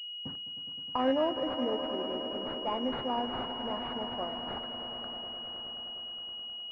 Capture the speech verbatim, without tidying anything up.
Arnold is located in Stanislaus National Forest.